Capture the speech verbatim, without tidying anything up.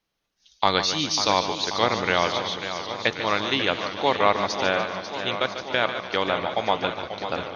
Aga siis saabub see karm reaalsus, et ma olen liialt korra armastaja ning et peabki olema omadel puhtadel.